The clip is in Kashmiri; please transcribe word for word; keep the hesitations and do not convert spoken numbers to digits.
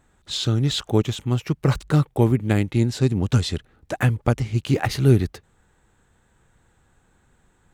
سٲنس کوچس منٛز چھ پرٛیتھ کانٛہہ کووڈ نٔینٹیٖن سۭتۍ متٲثر تہٕ امہ پتہٕ ہیٚکہ یہ اسہ لٲرِتھ